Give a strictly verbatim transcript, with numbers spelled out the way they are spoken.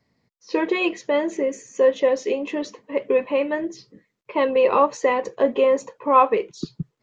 Certain expenses, such as interest repayments, can be offset against profits.